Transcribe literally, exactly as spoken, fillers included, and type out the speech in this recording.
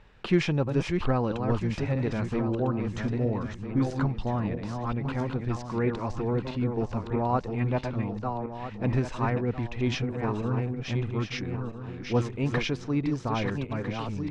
Execution of this prelate was intended as a warning to more whose compliance, on account of his great authority both abroad and at home, and his high reputation for learning and virtue, was anxiously desired by the king.